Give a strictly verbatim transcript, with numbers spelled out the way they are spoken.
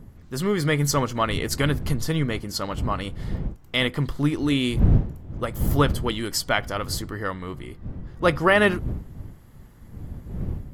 This movie's making so much money. It's going to continue making so much money. And it completely, like, flipped what you expect out of a superhero movie. Like, granted...